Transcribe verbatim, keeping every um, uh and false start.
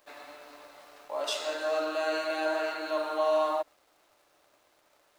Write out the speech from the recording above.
وأشهد أن لا إله إلا الله